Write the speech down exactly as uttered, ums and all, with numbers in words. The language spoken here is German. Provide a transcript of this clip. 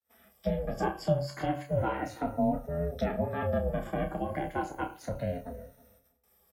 Den Besatzungskräften war es verboten, der hungernden Bevölkerung etwas abzugeben.